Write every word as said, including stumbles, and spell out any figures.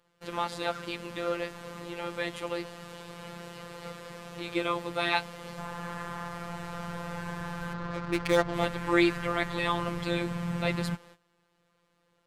to myself, keep on doing it, you know, eventually you get over that. But be careful not to breathe directly on them too. They just